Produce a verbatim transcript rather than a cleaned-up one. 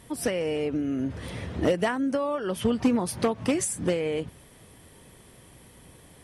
Eh, eh, dando los últimos toques de